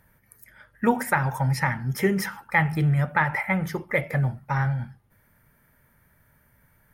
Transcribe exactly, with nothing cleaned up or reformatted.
ลูกสาวของฉันชื่นชอบการกินเนื้อปลาแท่งชุบเกล็ดขนมปัง